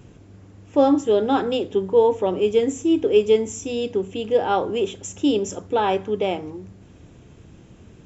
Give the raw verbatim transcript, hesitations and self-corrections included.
firms will not need to go from agency to agency to figure out which schemes apply to them